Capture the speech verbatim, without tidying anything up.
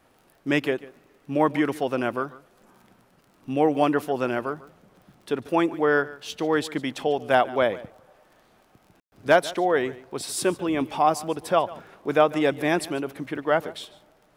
make it more beautiful than ever, more wonderful than ever, to the point where stories could be told that way. That story was simply impossible to tell without the advancement of computer graphics.